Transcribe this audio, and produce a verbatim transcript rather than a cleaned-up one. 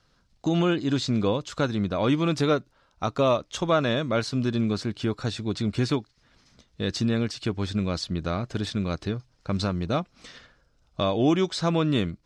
꿈을 이루신 거 축하드립니다. 어, 이분은 제가 아까 초반에 말씀드린 것을 기억하시고 지금 계속 예, 진행을 지켜보시는 것 같습니다. 들으시는 것 같아요. 감사합니다. 아, 오육삼오 님,